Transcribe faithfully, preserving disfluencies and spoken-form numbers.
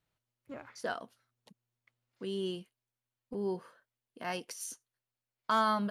Yeah. So we ooh, yikes. Um,